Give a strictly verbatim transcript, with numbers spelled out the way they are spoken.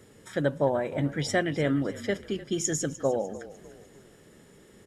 for the boy and presented him with fifty pieces of gold.